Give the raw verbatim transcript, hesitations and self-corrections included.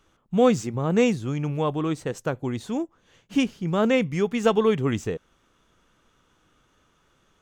মই যিমানেই জুই নুমুৱাবলৈ চেষ্টা কৰিছো, সি সিমানেই বিয়পি যাবলৈ ধৰিছে।